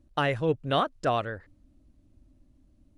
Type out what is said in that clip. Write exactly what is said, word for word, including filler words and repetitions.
I hope not, daughter.